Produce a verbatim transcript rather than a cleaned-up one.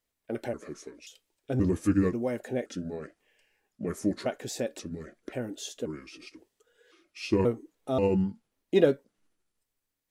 and a pair of headphones. And then I figured out the way of connecting my my four track cassette to my parents' stereo system. So, um, you know,